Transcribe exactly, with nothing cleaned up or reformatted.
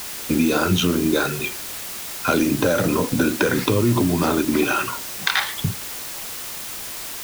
di Angelo Inganni all'interno del territorio comunale di Milano.